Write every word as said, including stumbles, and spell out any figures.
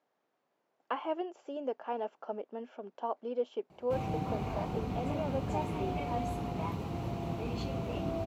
I haven't seen the kind of commitment from top leadership towards the concept in any other country.